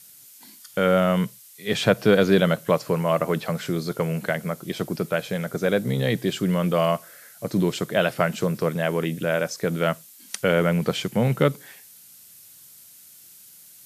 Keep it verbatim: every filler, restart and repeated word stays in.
És hát ez egy remek platform arra, hogy hangsúlyozzak a munkánknak és a kutatásainak az eredményeit, és úgymond a, a tudósok elefántcsontornyával így leereszkedve megmutassuk magunkat.